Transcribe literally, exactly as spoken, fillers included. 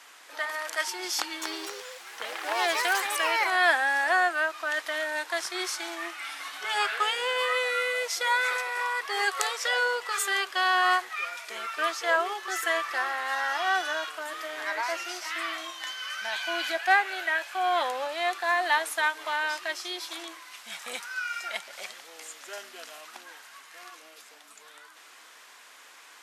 Japani nako yekala sangwa kashishi.